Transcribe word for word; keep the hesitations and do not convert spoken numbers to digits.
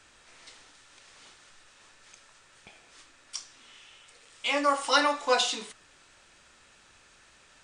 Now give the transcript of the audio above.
And our final question